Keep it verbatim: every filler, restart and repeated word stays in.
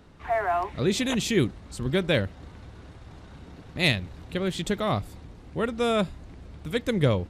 Pyro. At least she didn't shoot, so we're good there. Man, can't believe she took off. Where did the the victim go?